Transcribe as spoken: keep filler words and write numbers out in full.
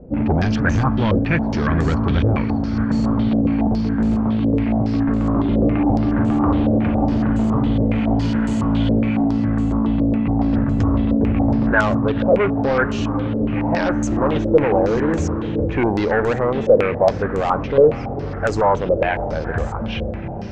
to match the half log texture on the rest of the house. Now, the covered porch has many similarities to the overhangs that are above the garage doors, as well as on the back side of the garage.